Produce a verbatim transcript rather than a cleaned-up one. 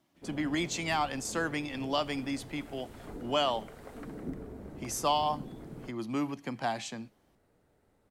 to be reaching out and serving and loving these people well. He saw, he was moved with compassion.